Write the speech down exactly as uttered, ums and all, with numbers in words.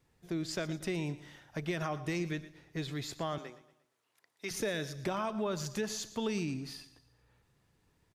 through seventeen, again, how David is responding. He says, God was displeased